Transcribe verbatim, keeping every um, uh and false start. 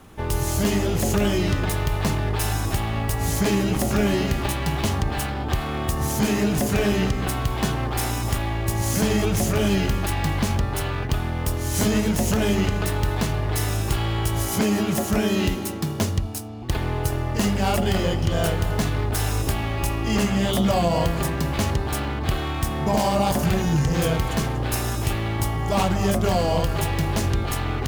Feel free, feel free, feel free, feel free, feel free, feel free. Inga regler, ingen lag, bara frihet varje dag.